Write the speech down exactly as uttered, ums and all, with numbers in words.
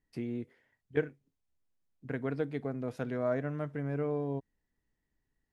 Sí, yo r- recuerdo que cuando salió Iron Man primero